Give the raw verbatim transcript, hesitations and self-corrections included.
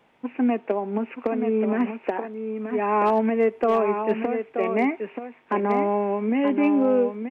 娘と息子に言いました。いやおめでとうって、そしてね、あのメーリング